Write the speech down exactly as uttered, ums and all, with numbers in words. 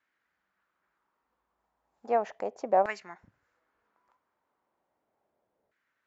девушка я тебя возьму